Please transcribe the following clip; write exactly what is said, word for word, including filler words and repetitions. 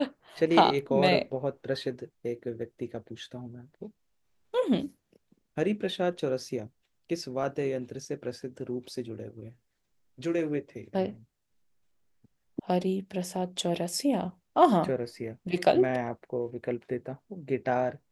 चलिए हाँ एक और मैं। बहुत प्रसिद्ध एक व्यक्ति का पूछता हूँ मैं आपको। हम्म। हरिप्रसाद चौरसिया किस वाद्य यंत्र से प्रसिद्ध रूप से जुड़े हुए हैं, जुड़े हुए थे? ह- हरि प्रसाद चौरसिया। हाँ। चौरसिया। विकल्प। मैं आपको विकल्प देता हूँ, गिटार,